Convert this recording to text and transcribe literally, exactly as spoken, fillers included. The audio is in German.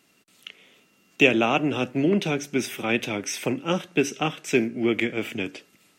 Der Laden hat montags bis freitags von acht bis achtzehn Uhr geöffnet.